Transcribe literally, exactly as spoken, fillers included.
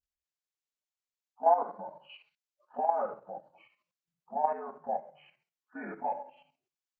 Firefox, Firefox, Firefox, Firefox.